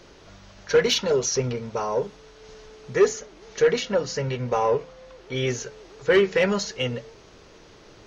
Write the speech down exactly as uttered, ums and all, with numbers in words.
Traditional singing bowl. This traditional singing bowl is very famous in